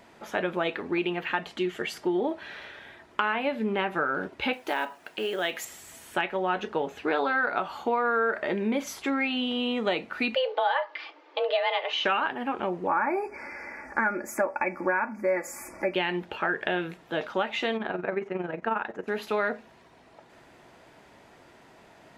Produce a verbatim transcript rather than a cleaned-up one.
outside of like reading I've had to do for school, I have never picked up a like psychological thriller, a horror, a mystery, like creepy book and given it a shot, and I don't know why. Um, so I grabbed this, again, part of the collection of everything that I got at the thrift store.